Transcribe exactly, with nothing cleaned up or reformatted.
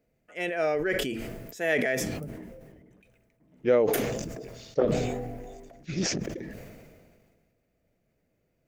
And uh, Ricky, say hi, guys. Yo.